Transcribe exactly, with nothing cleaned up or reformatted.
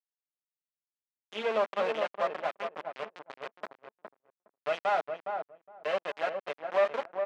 Y el otro de la cuatro, no hay más, no hay más, no hay más, debe ser la cuatro,